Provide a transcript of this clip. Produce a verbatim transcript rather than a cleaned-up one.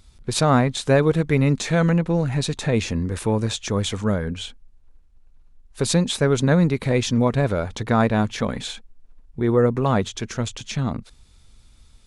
Besides, there would have been interminable hesitation before this choice of roads. For since there was no indication whatever to guide our choice, we were obliged to trust to chance.